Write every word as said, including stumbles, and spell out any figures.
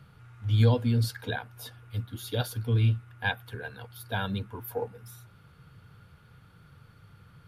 The audience clapped enthusiastically after an outstanding performance.